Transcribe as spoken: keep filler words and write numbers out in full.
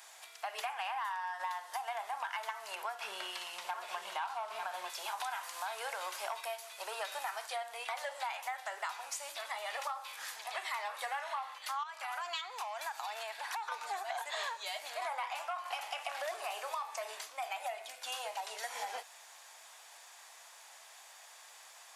Tại vì đáng lẽ là là đáng lẽ là nếu mà ai lăn nhiều quá thì nằm một mình thì đỡ hơn, nhưng mà mà chị không có nằm ở dưới được thì ok, thì bây giờ cứ nằm ở trên đi. Cái lưng này em đã tự động một xíu chỗ này rồi đúng không? Em rất hài lòng chỗ đó đúng không? Thôi chỗ đó ngắn ngủn là tội nghiệp đó. Không, em sẽ bị dễ thì cái này là em có em em em đến vậy đúng không? Tại vì cái này nãy giờ là chưa chia rồi, tại vì lưng là